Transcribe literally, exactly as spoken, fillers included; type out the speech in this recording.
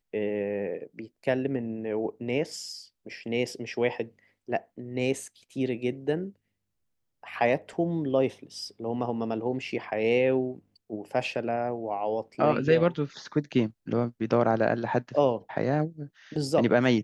آه، بيتكلم ان و- ناس مش ناس مش واحد، لا ناس كتير جدا حياتهم لايفلس، اللي هم هم مالهمش حياة و- وفشلة اه، زي وعواطلية. برضو في سكويد جيم اللي هو بيدور على اقل حد في اه الحياه و- يعني يبقى بالظبط. ميت.